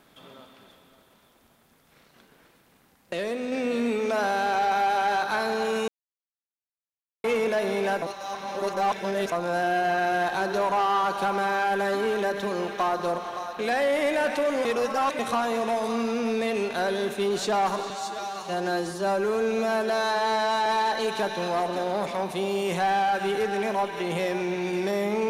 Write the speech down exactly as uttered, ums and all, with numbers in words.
إنا أن ليلة القدر وما أدراك ما ليلة القدر ليلة القدر خير من ألف شهر تنزل الملائكة والروح فيها بإذن ربهم من